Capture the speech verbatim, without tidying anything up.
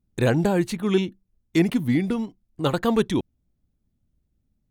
രണ്ടാഴ്ചയ്ക്കുള്ളിൽ എനിക്ക് വീണ്ടും നടക്കാൻ പറ്റോ?